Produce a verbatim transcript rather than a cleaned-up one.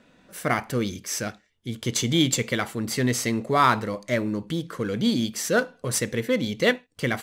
fratto x, il che ci dice che la funzione se inquadro è uno piccolo di x, o se preferite, che la